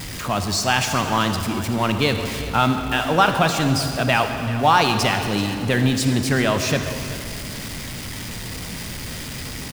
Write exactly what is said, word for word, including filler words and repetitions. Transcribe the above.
causes slash front lines if you, if you want to give. Um, a lot of questions about why exactly there needs to be material shipped